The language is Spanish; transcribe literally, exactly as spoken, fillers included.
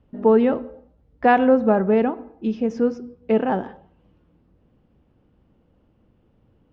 podio Carlos Barbero y Jesús Herrada.